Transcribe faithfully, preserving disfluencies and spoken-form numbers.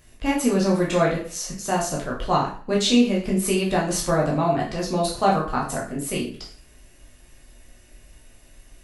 Patsy was overjoyed at the success of her plot, which she had conceived on the spur of the moment, as most clever plots are conceived.